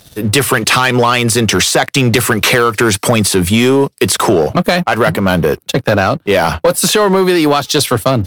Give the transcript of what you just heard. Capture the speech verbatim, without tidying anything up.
different timelines intersecting, different characters' points of view. It's cool. Okay. I'd recommend it. Check that out. Yeah. What's the show or movie that you watch just for fun?